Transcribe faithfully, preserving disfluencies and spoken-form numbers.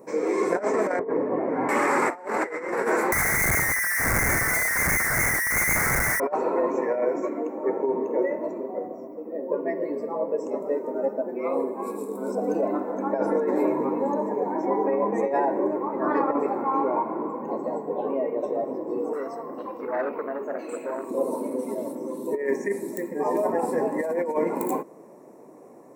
Actualmente yo soy como presidente de tener también salida en caso de que sea finalmente definitiva hacia la economía y hacia los servicios de eso, y va a haber penales para que lo puedan todos los ciudadanos. Sí, sí, precisamente el día de hoy